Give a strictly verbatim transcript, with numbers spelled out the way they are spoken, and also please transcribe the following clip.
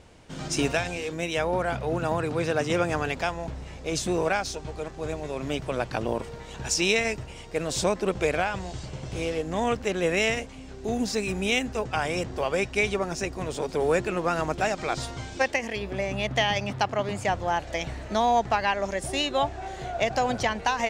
Si dan media hora o una hora y pues se la llevan y amanecamos el sudorazo porque no podemos dormir con la calor. Así es que nosotros esperamos que el norte le dé un seguimiento a esto, a ver qué ellos van a hacer con nosotros, o es que nos van a matar a plazo. Fue terrible en esta, en esta provincia de Duarte, no pagar los recibos, esto es un chantaje.